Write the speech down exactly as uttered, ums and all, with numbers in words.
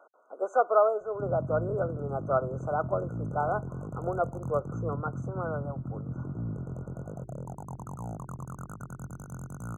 Aquesta prova és obligatòria i eliminatòria i serà qualificada amb una puntuació màxima de deu punts.